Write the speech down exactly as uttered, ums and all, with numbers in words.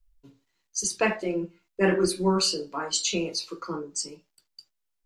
suspecting that it was worsened by his chance for clemency.